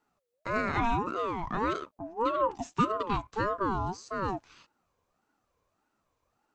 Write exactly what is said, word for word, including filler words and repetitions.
Ama ne bileyim istedim bir tamam olsun.